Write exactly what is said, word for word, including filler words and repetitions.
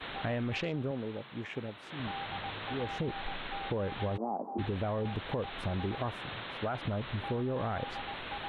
I am ashamed only that you should have seen real shape, for it was I who devoured the corpse and the offerings last night before your eyes.